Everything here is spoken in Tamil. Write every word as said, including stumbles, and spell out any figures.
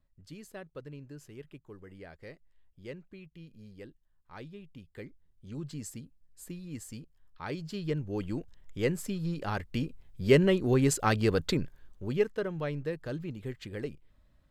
ஜிசாட் பதினைந்து செயற்கைக்கோள் வழியாக NPTEL, ஐஐடிக்கள், UGC, CEC, IGNOU, NCERT, NIOS ஆகியவற்றின் உயர்தரம் வாய்ந்த கல்வி நிகழ்ச்சிகளை